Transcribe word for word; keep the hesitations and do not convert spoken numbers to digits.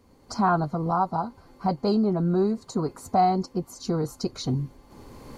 The town of Alava had been in a move to expand its jurisdiction.